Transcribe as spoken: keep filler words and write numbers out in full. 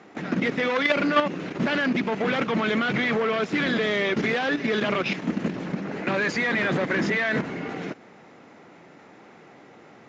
Y este gobierno tan antipopular como el de Macri, vuelvo a decir, el de Vidal y el de Arroyo. Nos decían y nos ofrecían